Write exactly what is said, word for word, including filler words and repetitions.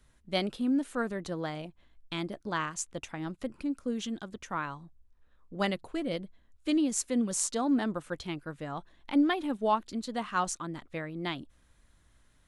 Then came the further delay, and at last the triumphant conclusion of the trial. When acquitted, Phineas Finn was still member for Tankerville and might have walked into the house on that very night.